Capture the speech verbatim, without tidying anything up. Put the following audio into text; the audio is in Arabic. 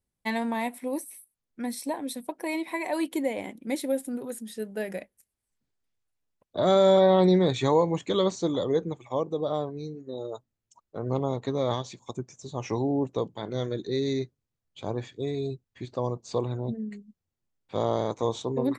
يعني لو معايا فلوس، مش لا مش هفكر يعني في حاجة قوي كده، يعني ماشي بس صندوق، بس مش للدرجة يعني. آه يعني ماشي، هو المشكلة بس اللي قابلتنا في الحوار ده بقى مين؟ ان انا كده هسيب خطيبتي تسع شهور، طب هنعمل ايه؟ مش عارف ايه، مفيش طبعا اتصال هناك. مم. فتوصلنا طب ان